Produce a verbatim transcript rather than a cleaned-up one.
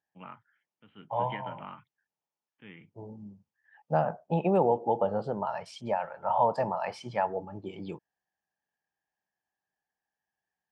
拉，就是直接的哦，拉。对，嗯，那因因为我我本身是马来西亚人，然后在马来西亚我们也有